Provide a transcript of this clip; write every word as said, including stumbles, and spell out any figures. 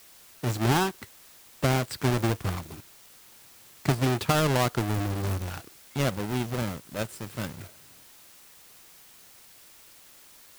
is Mac, that's going to be a problem. Because the entire locker room will know that. Yeah, but we won't. That's the thing.